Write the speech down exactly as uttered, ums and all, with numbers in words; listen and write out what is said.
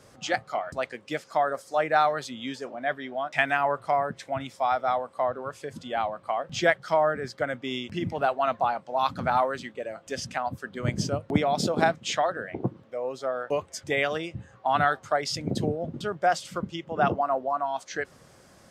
jet card, like a gift card of flight hours. You use it whenever you want. ten hour card, twenty-five hour card, or a fifty hour card. Jet card is going to be people that want to buy a block of hours. You get a discount for doing so. We also have chartering. Those are booked daily on our pricing tool. Those are best for people that want a one-off trip.